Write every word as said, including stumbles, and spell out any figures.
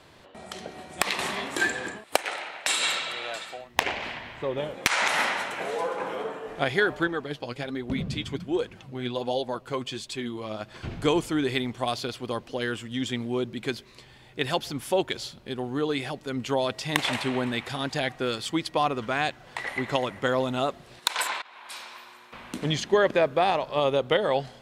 So there. Uh, here at Premier Baseball Academy, we teach with wood. We love all of our coaches to uh, go through the hitting process with our players using wood because it helps them focus. It'll really help them draw attention to when they contact the sweet spot of the bat. We call it barreling up. When you square up that, battle, uh, that barrel,